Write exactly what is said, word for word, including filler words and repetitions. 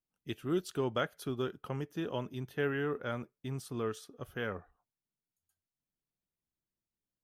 Its roots go back to the Committee on Interior and Insular Affairs.